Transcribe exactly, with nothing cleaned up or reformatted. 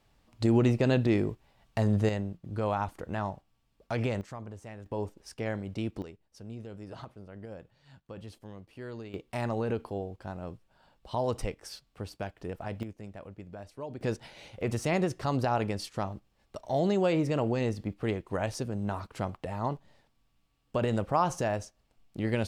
do what he's going to do, and then go after it. Now, again, Trump and DeSantis both scare me deeply, so neither of these options are good. But just from a purely analytical kind of politics perspective, I do think that would be the best role, because if DeSantis comes out against Trump, the only way he's going to win is to be pretty aggressive and knock Trump down. But in the process, you're going to